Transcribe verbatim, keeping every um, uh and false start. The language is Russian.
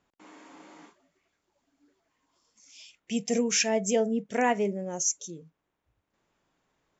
петруша одел неправильно носки